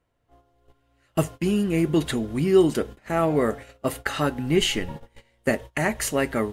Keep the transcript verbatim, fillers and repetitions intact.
of being able to wield a power of cognition that acts like a